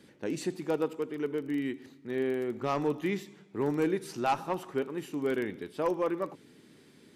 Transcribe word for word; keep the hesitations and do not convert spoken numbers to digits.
და ისეთი გადაწყვეტილებები გამოდის, რომელიც ლახავს ქვეყნის სუვერენიტეტს. საუბარი მაქვს